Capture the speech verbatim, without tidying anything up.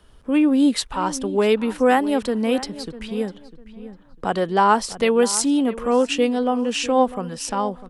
Three weeks passed away before any of the natives appeared, but at last they were seen approaching along the shore from the south.